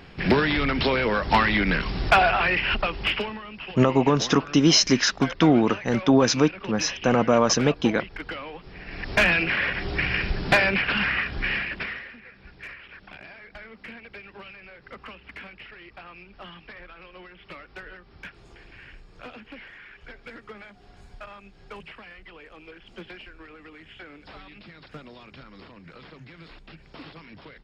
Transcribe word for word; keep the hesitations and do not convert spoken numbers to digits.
Were you an employee or are you now? Nagu konstruktivistlik skulptuur, ent uues võtmes tänapäevase mekiga. They're gonna, um, they'll triangulate on this position really, really soon. Um, you can't spend a lot of time on the phone, so give us something quick.